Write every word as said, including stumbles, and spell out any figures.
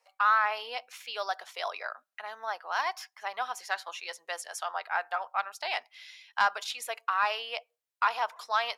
I feel like a failure. And I'm like, what? Because I know how successful she is in business. So I'm like, I don't understand. Uh, but she's like, I I have client